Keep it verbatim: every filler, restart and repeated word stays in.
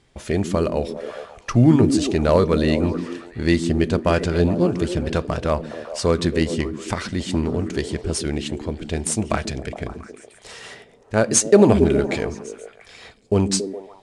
auf jeden Fall auch tun und sich genau überlegen, welche Mitarbeiterin und welcher Mitarbeiter sollte welche fachlichen und welche persönlichen Kompetenzen weiterentwickeln. Da ist immer noch eine Lücke. Und